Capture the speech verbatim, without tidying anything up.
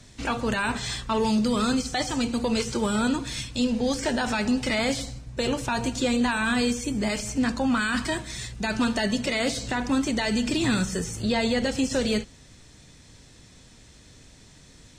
procurar ao longo do ano, especialmente no começo do ano, em busca da vaga em creche, pelo fato de que ainda há esse déficit na comarca da quantidade de creche para a quantidade de crianças. E aí a Defensoria